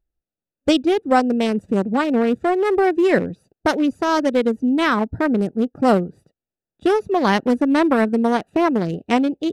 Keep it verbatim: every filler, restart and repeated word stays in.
They did run the Mansfield Winery for a number of years, but we saw that it is now permanently closed. Jules Millette was a member of the Millette family, and in